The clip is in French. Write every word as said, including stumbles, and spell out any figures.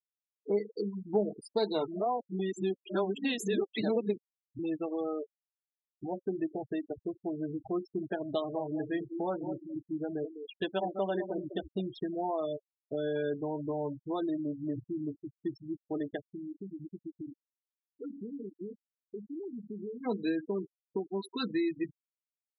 Et, et bon, c'est pas grave. Non, mais c'est non, oui, c'est toujours des. Mais genre, euh, moi, je te le déconseille parce que pour le jeu pro, c'est une perte d'argent. Je l'ai fait une fois, je ne le fais jamais. Je préfère encore aller faire du karting chez moi, euh, euh, dans, dans, tu vois, les, les, les, les, les trucs spécifiques pour les kartings et tout, c'est beaucoup plus cool. Ok, ok. Et sinon, je te demande, t'en penses quoi des, des